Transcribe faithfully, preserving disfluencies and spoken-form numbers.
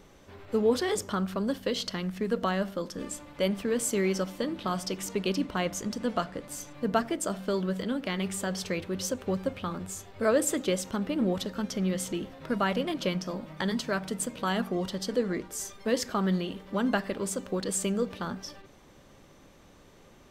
The water is pumped from the fish tank through the biofilters, then through a series of thin plastic spaghetti pipes into the buckets. The buckets are filled with inorganic substrate which support the plants. Growers suggest pumping water continuously, providing a gentle, uninterrupted supply of water to the roots. Most commonly, one bucket will support a single plant.